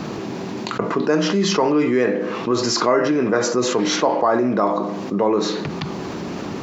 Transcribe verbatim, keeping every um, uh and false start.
A potentially stronger yuan was discouraging investors from stockpiling dollars.